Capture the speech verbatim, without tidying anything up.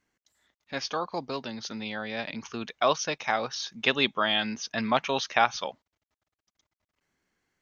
Historical buildings in the area include Elsick House, Gillybrands and Muchalls Castle.